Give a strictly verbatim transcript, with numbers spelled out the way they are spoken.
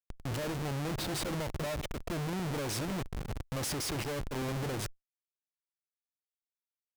em vários momentos isso era uma prática comum no Brasil, na C C J ou no Brasil.